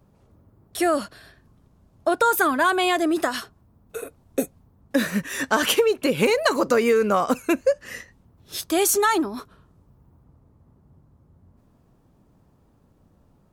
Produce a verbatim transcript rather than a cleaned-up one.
今日お父さんをラーメン屋で見た。あけみって変なこと言うの。否定しないの？